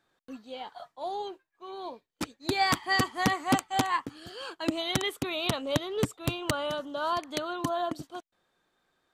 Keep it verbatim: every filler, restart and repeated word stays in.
Oh yeah. Oh cool. Yeah. I'm hitting the screen. I'm hitting the screen while I'm not doing what I'm supposed to.